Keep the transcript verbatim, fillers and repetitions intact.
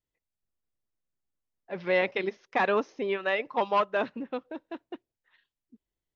Vem aqueles carocinhos, né, incomodando.